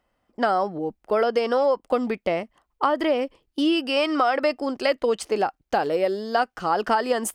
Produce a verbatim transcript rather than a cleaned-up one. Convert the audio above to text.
ನಾ ಒಪ್ಕೊಳೋದೇನೋ ಒಪ್ಕೊಂಡ್ಬಿಟ್ಟೆ, ಆದ್ರೆ ಈಗೇನ್ ಮಾಡ್ಬೇಕೂಂತ್ಲೇ ತೋಚ್ತಿಲ್ಲ, ತಲೆಯೆಲ್ಲ ಖಾಲಿ ಖಾಲಿ ಅನ್ಸ್ತಿದೆ.